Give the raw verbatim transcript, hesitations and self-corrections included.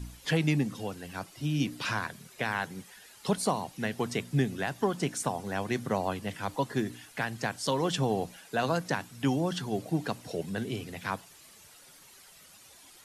เทรนนีหนึ่งคนนะครับที่ผ่านการทดสอบในโปรเจกต์หนึ่งและโปรเจกต์สองแล้วเรียบร้อยนะครับก็คือการจัดโซโล่โชว์แล้วก็จัดดูโอโชว์คู่กับผมนั่นเองนะครับ